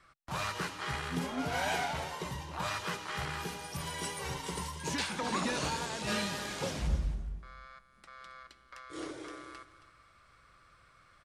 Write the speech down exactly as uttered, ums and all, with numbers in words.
Juste ton meilleur ami.